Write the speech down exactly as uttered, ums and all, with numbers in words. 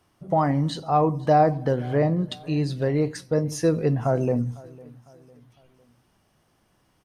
points out that the rent is very expensive in Harlem.